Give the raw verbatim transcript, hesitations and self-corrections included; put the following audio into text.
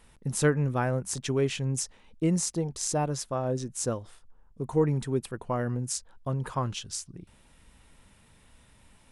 In certain violent situations, instinct satisfies itself, according to its requirements, unconsciously.